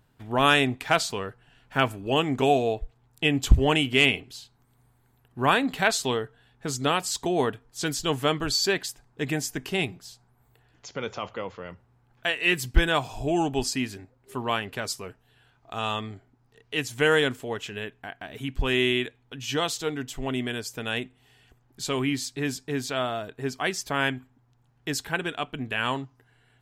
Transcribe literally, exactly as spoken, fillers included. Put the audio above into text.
Ryan Kesler have one goal in twenty games. Ryan Kesler has not scored since November sixth against the Kings. It's been a tough go for him. It's been a horrible season for Ryan Kesler. Um, it's very unfortunate. He played just under twenty minutes tonight, so he's his his uh, his ice time is kind of been up and down